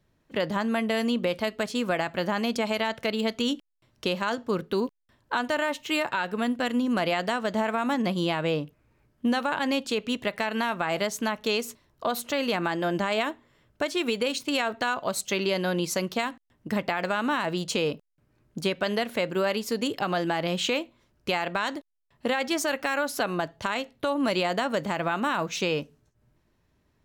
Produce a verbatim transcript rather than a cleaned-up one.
પ્રધાનમંડળની બેઠક પછી વડાપ્રધાને જાહેરાત કરી હતી કે હાલ પૂરતું આંતરરાષ્ટ્રીય આગમન પરની મર્યાદા વધારવામાં નહીં આવે. નવા અને ચેપી પ્રકારના વાયરસના કેસ ઓસ્ટ્રેલિયામાં નોંધાયા પછી વિદેશથી આવતા ઓસ્ટ્રેલિયનોની સંખ્યા ઘટાડવામાં આવી છે, જે પંદર ફેબ્રુઆરી સુધી અમલમાં રહેશે. ત્યારબાદ રાજ્ય સરકારો સંમત થાય તો મર્યાદા વધારવામાં આવશે.